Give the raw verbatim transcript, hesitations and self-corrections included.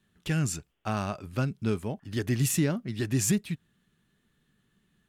quinze à vingt-neuf ans, il y a des lycéens, il y a des étudiants.